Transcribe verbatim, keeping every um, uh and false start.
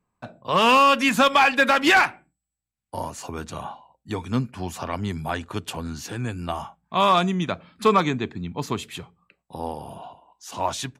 어디서 말대답이야? 아, 사회자, 여기는 두 사람이 마이크 전세 냈나? 아, 아닙니다. 전하겐 대표님, 어서 오십시오. 어, 사십